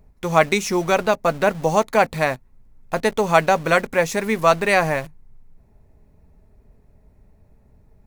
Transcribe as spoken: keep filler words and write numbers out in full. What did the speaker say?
ਤੁਹਾਡੀ ਸ਼ੂਗਰ ਦਾ ਪੱਧਰ ਬਹੁਤ ਘੱਟ ਹੈ ਅਤੇ ਤੁਹਾਡਾ ਬਲੱਡ ਪ੍ਰੈਸ਼ਰ ਵੀ ਵੱਧ ਰਿਹਾ ਹੈ।